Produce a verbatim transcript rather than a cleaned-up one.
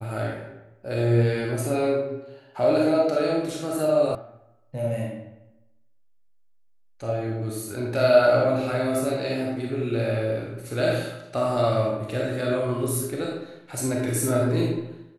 حاجة. إيه مثلا، هقول لك انا الطريقة وانت تشوفها سهلة ولا لأ. طيب بص انت، اول حاجة مثلا ايه، هتجيب ال- الفراخ تقطعها بكده كده اللي هو من النص كده، بحيث انك تقسمها اتنين.